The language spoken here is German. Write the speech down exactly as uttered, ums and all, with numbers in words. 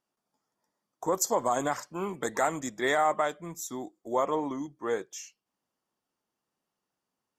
Kurz vor Weihnachten begannen die Dreharbeiten zu Waterloo Bridge.